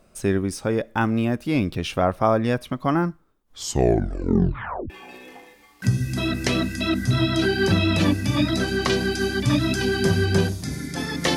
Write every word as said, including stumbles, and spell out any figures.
سرویس‌های امنیتی این کشور فعالیت میکنن سالها.